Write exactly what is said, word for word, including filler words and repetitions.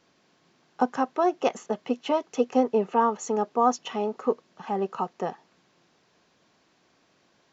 A couple gets A picture taken in front of Singapore's Chinook helicopter